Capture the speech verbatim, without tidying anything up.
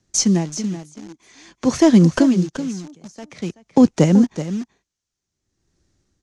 pour faire une communication consacrée au thème